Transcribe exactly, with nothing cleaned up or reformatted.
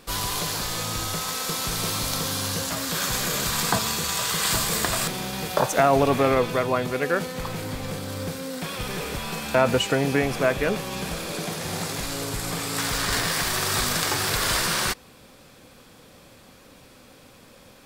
Let's add a little bit of red wine vinegar. Add the string beans back in.